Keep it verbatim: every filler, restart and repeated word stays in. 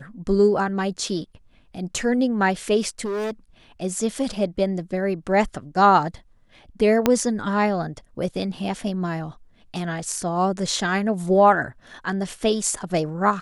blew on my cheek, and turning my face to it, as if it had been the very breath of God, there was an island within half a mile, and I saw the shine of water on the face of a rock